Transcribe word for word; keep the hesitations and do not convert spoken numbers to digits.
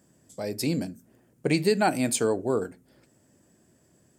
by a demon, but he did not answer a word.